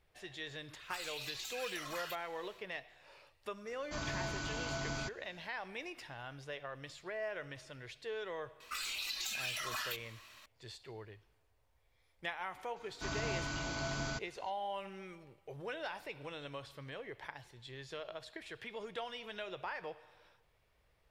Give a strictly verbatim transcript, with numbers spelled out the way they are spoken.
message is entitled Distorted, whereby we're looking at familiar passages of Scripture and how many times they are misread or misunderstood, or, as we're saying, distorted. Now, our focus today is, is on one of the, I think one of the most familiar passages of Scripture. People who don't even know the Bible